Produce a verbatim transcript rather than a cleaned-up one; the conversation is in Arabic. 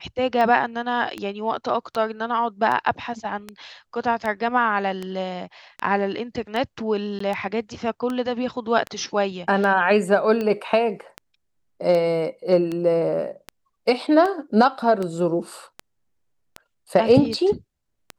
محتاجة بقى إن أنا يعني وقت أكتر إن أنا أقعد بقى أبحث عن قطع ترجمة على ال على الإنترنت والحاجات دي، فكل ده بياخد وقت شوية. انا عايزه اقول لك حاجه. آه ال- احنا نقهر الظروف، أكيد. فانتي